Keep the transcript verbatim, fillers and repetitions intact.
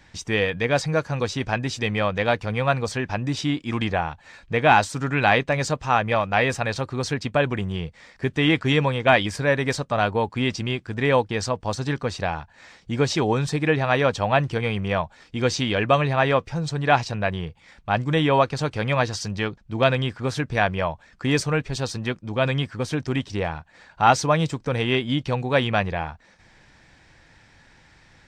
시되 내가 생각한 것이 반드시 되며 내가 경영한 것을 반드시 이루리라. 내가 아수르를 나의 땅에서 파하며 나의 산에서 그것을 짓밟으리니 그때에 그의 멍에가 이스라엘에게서 떠나고 그의 짐이 그들의 어깨에서 벗어질 것이라. 이것이 온 세계를 향하여 정한 경영이며 이것이 열방을 향하여 편손이라 하셨나니 만군의 여호와께서 경영하셨은즉 누가 능히 그것을 패하며 그의 손을 펴셨은즉 누가 능히 그것을 돌이키랴. 아스 왕이 죽던 해에 이 경고가 임하니라.